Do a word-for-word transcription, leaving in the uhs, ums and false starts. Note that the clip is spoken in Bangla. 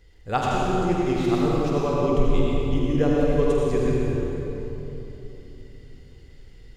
রাষ্ট্রপতির এই সাধারণ সভার বৈঠকে ইন্দিরা প্রতি বছর যেতেন।